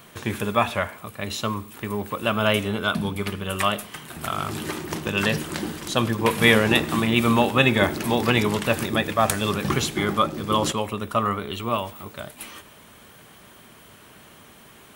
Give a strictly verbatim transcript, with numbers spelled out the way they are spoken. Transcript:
For the batter. Okay, some people will put lemonade in it, that will give it a bit of light, um, a bit of lift. Some people put beer in it. I mean, even malt vinegar. Malt vinegar will definitely make the batter a little bit crispier, but it will also alter the colour of it as well. Okay.